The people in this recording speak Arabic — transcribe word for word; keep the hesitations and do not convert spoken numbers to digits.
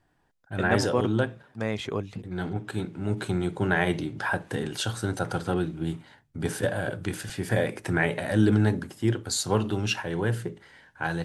انا انما عايز اقول برضو. لك ماشي، قولي. ان ممكن ممكن يكون عادي، حتى الشخص اللي انت هترتبط بيه بفئة بف- في فئة اجتماعية اقل منك بكتير، بس برضه مش هيوافق